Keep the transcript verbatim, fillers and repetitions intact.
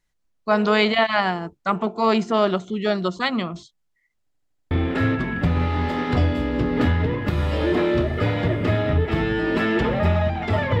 cuando ella tampoco hizo lo suyo en dos años.